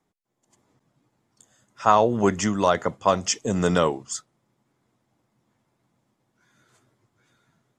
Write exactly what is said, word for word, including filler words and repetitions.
How would you like a punch in the nose?